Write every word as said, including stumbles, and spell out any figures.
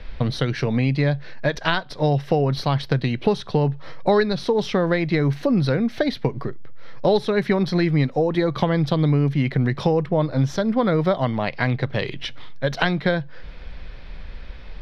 on social media at at or forward slash the D Plus Club, or in the Sorcerer Radio Fun Zone Facebook group. Also, if you want to leave me an audio comment on the movie, you can record one and send one over on my Anchor page at anchor